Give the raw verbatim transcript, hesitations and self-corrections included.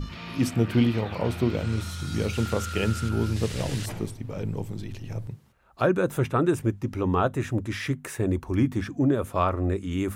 ist natürlich auch Ausdruck eines ja schon fast grenzenlosen Vertrauens, das die beiden offensichtlich hatten. Albert verstand es mit diplomatischem Geschick, seine politisch unerfahrene Ehefrau